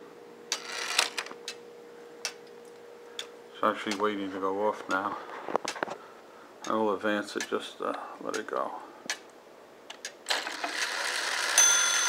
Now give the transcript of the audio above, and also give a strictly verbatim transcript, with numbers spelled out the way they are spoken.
It's actually waiting to go off now. I will advance it just to let it go.